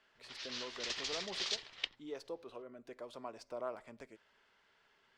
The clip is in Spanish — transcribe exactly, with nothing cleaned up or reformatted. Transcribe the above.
existen los derechos de la música, y esto pues obviamente causa malestar a la gente que